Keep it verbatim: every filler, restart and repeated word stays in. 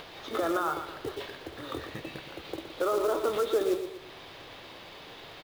Kena. Terus berantem bocor ni.